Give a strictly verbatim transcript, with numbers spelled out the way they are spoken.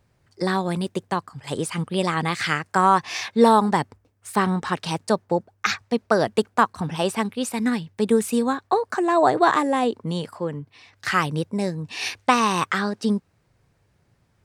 เล่าไว้ใน TikTok ของ Play is Hungry แล้วนะคะก็ลองแบบฟังพอดแคสต์จบปุ๊บอะไปเปิด TikTok ของ Play is Hungry ซะหน่อยไปดูซิว่าโอ้เขาเล่าไว้ว่าอะไรนี่คุณขายนิดนึงแต่เอาจริง